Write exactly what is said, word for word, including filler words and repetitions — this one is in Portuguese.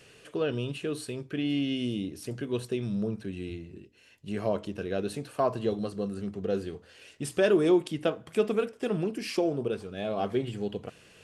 Particularmente, eu sempre, sempre gostei muito de, de rock, tá ligado? Eu sinto falta de algumas bandas virem pro Brasil. Espero eu que tá. Porque eu tô vendo que tá tendo muito show no Brasil, né? A Avenged voltou pra